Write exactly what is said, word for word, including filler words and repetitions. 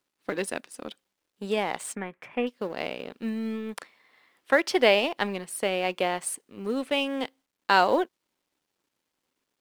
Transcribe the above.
for this episode? Yes, my takeaway. Mm, for today, I'm going to say, I guess, moving out